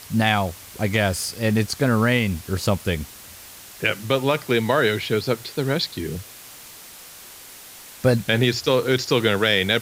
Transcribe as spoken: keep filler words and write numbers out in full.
now, I guess, and it's going to rain or something. Yeah, but luckily Mario shows up to the rescue. But and he's still it's still going to rain.